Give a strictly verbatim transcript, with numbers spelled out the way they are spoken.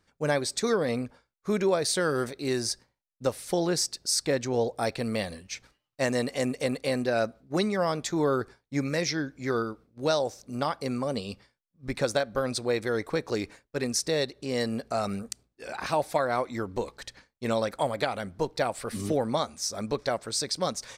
When I was touring, Who Do I Serve is the fullest schedule I can manage. And then, and, and, and uh, when you're on tour, you measure your wealth not in money, because that burns away very quickly, but instead in um, how far out you're booked. You know, like, oh my God, I'm booked out for mm-hmm. four months. I'm booked out for six months.